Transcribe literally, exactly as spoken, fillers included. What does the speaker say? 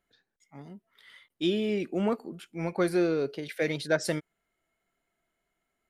Hum. E uma co uma coisa que é diferente da semi